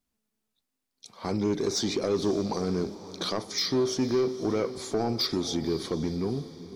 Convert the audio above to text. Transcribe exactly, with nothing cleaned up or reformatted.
Handelt es sich also um eine kraftschlüssige oder formschlüssige Verbindung?